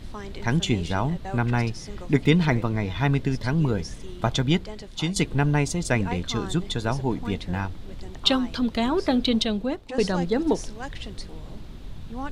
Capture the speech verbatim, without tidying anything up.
Tháng Truyền giáo năm nay được tiến hành vào ngày hai mươi tư tháng mười và cho biết chiến dịch năm nay sẽ dành để trợ giúp cho giáo hội Việt Nam. Trong thông cáo đăng trên trang web Hội đồng Giám mục,